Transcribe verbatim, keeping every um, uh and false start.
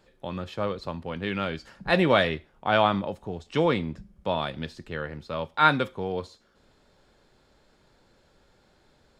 on the show at some point. Who knows? Anyway, I am, of course, joined by Mister Kira himself. And, of course...